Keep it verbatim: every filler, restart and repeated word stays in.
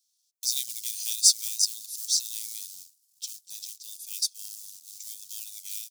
wasn't able to get ahead of some guys there in the first inning, and jumped. They jumped on the fastball and, and drove the ball to the gap.